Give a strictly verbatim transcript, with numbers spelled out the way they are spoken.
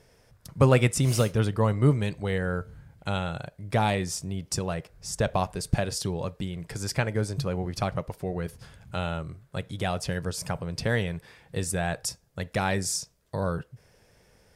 But like, it seems like there's a growing movement where uh, guys need to like step off this pedestal of being, because this kind of goes into like what we've talked about before with um, like egalitarian versus complementarian, is that like guys are